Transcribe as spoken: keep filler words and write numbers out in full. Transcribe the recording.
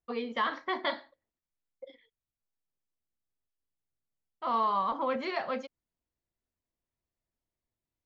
我跟你讲，哦，我觉得，我觉得